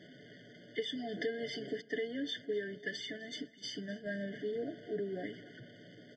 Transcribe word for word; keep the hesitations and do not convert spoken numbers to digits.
Es un hotel de cinco estrellas cuya habitaciones y piscinas dan al río Uruguay.